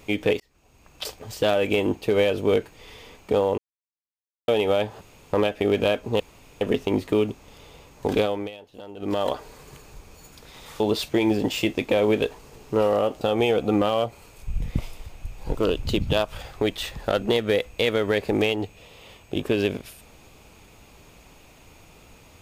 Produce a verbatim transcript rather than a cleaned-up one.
new piece. Start again, two hours work gone. So anyway, I'm happy with that. Everything's good. We'll go and mount it under the mower. All the springs and shit that go with it. Alright, so I'm here at the mower. I've got it tipped up, which I'd never ever recommend because if